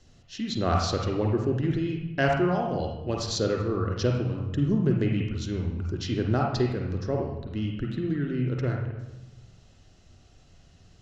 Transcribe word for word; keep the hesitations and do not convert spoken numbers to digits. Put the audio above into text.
"She's not such a wonderful beauty, after all," once said of her a gentleman to whom it may be presumed that she had not taken the trouble to be peculiarly attractive.